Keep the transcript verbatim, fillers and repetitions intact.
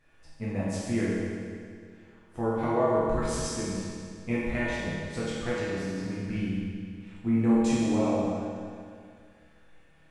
in that sphere. For however persistent and passionate such prejudices may be, we know too well